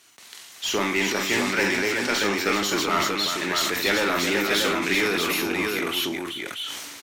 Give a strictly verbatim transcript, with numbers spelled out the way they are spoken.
Su ambientación predilecta son zonas urbanas, en especial el ambiente sombrío de los suburbios.